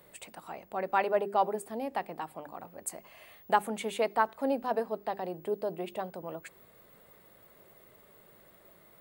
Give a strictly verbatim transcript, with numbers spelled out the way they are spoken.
অনুষ্ঠিত হয়। পরে পারিবারিক কবরস্থানে তাকে দাফন করা হয়েছে। দাফন শেষে তাৎক্ষণিকভাবে হত্যাকারী দ্রুত দৃষ্টান্তমূলক